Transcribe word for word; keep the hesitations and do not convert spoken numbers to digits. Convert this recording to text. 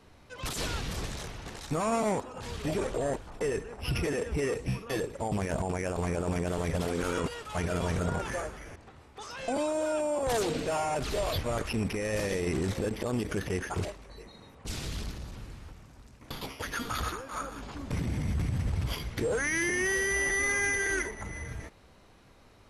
No! Did you? Oh, hit it! Hit it! Hit it! Hit it! Oh my god! Oh my god! Oh my god! Oh my god! Oh my god! Oh my god! Oh my god! Oh my god! Oh my god! Oh, that's fucking gay! It's, it's only for safety. Gay!